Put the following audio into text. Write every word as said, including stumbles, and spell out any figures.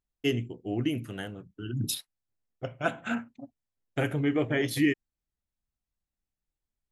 higiênico, ou limpo, né? na verdade. Para comer papel higiênico.